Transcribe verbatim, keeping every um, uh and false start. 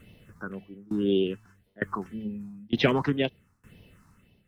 quindi ecco, diciamo che mi